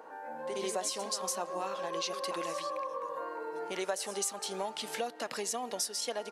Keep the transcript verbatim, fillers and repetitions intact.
Élévation sans savoir la légèreté de la vie. Élévation des sentiments qui flottent à présent dans ce ciel à